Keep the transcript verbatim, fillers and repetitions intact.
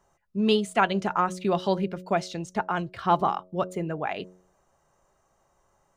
me starting to ask you a whole heap of questions to uncover what's in the way.